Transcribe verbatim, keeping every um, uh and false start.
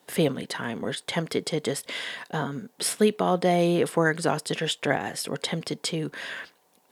family time. We're tempted to just um, sleep all day if we're exhausted or stressed. We're tempted to